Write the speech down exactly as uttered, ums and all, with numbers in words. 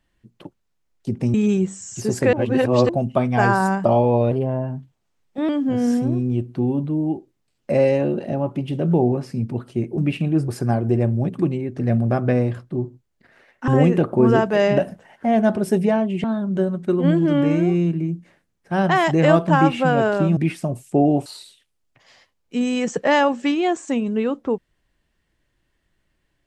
Tu- Que tem, que Isso, se isso você que eu gosta de ia acompanhar a perguntar. história, Uhum. assim, e tudo, é, é uma pedida boa, assim, porque o Bichinho de Lisboa, o cenário dele é muito bonito, ele é mundo aberto, Ai, muita mundo coisa. É, dá, aberto. é, dá pra você viajar andando pelo mundo Uhum. dele, sabe? Você É, eu derrota um bichinho aqui, tava. os bichos são fofos. Isso, é, eu vi assim no YouTube.